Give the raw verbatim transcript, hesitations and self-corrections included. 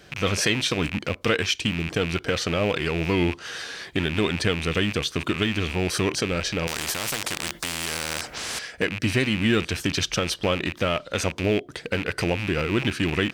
They're essentially a British team in terms of personality, although, you know, not in terms of riders. They've got riders of all sorts of nationalities. I think it would be uh, it would be very weird if they just transplanted that as a block into Colombia. It wouldn't feel right